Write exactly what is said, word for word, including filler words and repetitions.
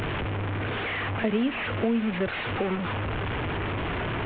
Риз Уизерспун.